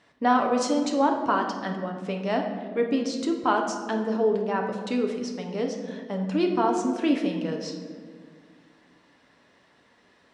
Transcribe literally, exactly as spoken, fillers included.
Now return to one part and one finger, repeat two parts and the holding up of two of his fingers, and three parts and three fingers.